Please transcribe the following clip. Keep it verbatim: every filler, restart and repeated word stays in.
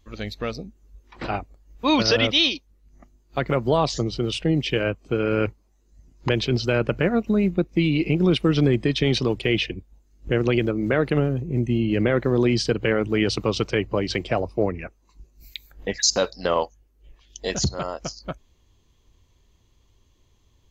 Everything's present. Ah. Ooh, uh, City D! Talking of Blossoms in the stream chat, uh, mentions that apparently with the English version they did change the location. Apparently in the American in the American release it apparently is supposed to take place in California. Except no. It's not.